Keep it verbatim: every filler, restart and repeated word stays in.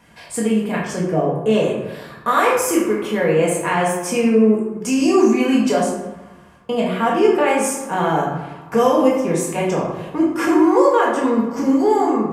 so that you can actually go in. I'm super curious as to, do you really just, and how do you guys uh, go with your schedule? 근무가 좀 궁금.